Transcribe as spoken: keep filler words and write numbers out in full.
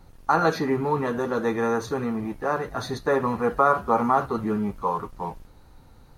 Alla cerimonia della degradazione militare assisteva un reparto armato di ogni corpo.